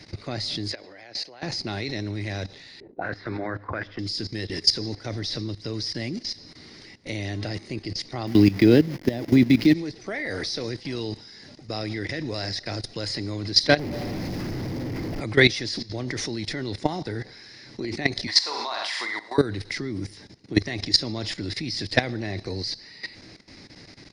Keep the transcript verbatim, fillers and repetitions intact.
questions that were asked last night, and we had uh, some more questions submitted. So we'll cover some of those things. And I think it's probably good that we begin with prayer. So if you'll bow your head, we'll ask God's blessing over the study. Our gracious, wonderful, eternal Father, we thank you so much for your word of truth. We thank you so much for the Feast of Tabernacles